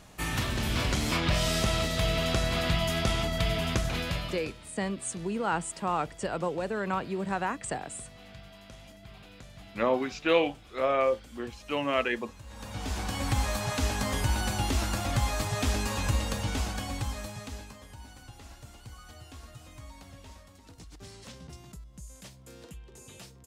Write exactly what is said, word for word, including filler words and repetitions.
Date since we last talked about whether or not you would have access. No, we still, uh, we're still not able to.